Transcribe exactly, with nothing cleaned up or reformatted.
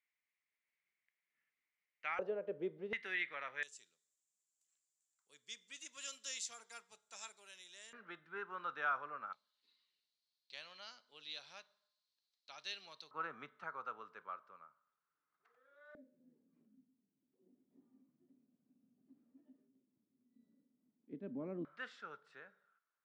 তার জন্য একটা বিবৃতি তৈরি করা হয়েছিল। ওই বিবৃতি পর্যন্ত এই সরকার প্রত্যাহার করে নিলেন, বিবৃতি পর্যন্ত দেওয়া হলো না, কেননা ওলি আহাদ তাদের মতো করে মিথ্যা কথা বলতে পারতো না। এটা বলার উদ্দেশ্য হচ্ছে